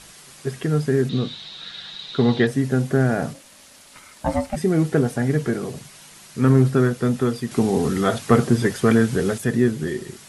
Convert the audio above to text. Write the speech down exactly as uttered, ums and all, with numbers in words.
Es que no sé, no, como que así tanta. O sea, es que sí me gusta la sangre, pero no me gusta ver tanto así como las partes sexuales de las series de